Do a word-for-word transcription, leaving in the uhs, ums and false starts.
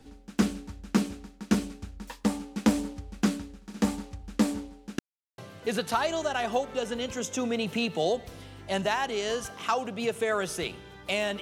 Is a title that I hope doesn't interest too many people, and that is How to Be a Pharisee. And